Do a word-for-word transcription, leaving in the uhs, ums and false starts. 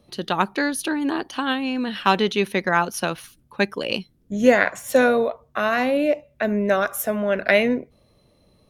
to doctors during that time? How did you figure out so f quickly? Yeah, so I am not someone I'm